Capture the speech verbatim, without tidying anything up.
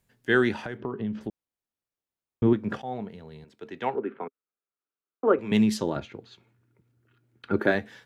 very hyper influential. We can call them aliens, but they don't really function like mini celestials. Okay,